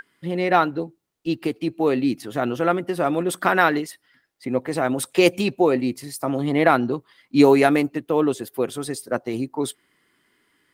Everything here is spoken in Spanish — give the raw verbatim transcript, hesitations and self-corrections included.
generando y qué tipo de leads. O sea, no solamente sabemos los canales, sino que sabemos qué tipo de leads estamos generando y obviamente todos los esfuerzos estratégicos